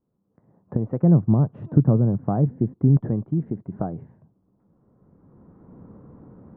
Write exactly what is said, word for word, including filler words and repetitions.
twenty-second of March two thousand five, fifteen twenty fifty-five.